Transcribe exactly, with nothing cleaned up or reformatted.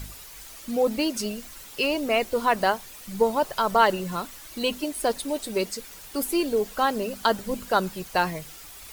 ਮੋਦੀ ਜੀ, ਇਹ ਮੈਂ ਤੁਹਾਡਾ ਬਹੁਤ ਆਭਾਰੀ ਹਾਂ, ਲੇਕਿਨ ਸੱਚਮੁੱਚ ਵਿੱਚ ਤੁਸੀਂ ਲੋਕਾਂ ਨੇ ਅਦਭੁਤ ਕੰਮ ਕੀਤਾ ਹੈ।